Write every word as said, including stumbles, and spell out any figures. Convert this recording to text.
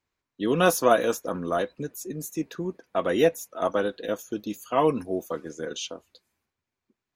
Jonas war erst am Leibniz-Institut, aber jetzt arbeitet er für die Fraunhofer-Gesellschaft.